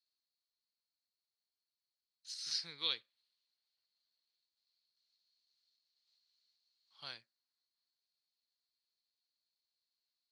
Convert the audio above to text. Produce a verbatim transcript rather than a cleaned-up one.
すごい。はい。